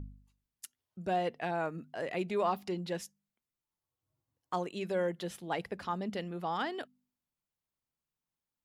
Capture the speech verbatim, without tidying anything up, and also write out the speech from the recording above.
but um, I do often just, I'll either just like the comment and move on,